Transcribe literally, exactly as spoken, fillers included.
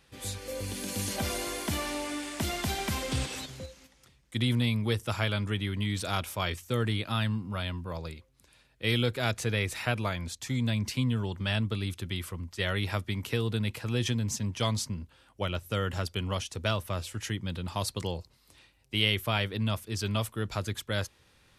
Good evening. With the Highland Radio News at five thirty, I'm Ryan Brawley. A look at today's headlines. Two nineteen-year-old men believed to be from Derry have been killed in a collision in St Johnstone, while a third has been rushed to Belfast for treatment in hospital. The A five Enough is Enough group has expressed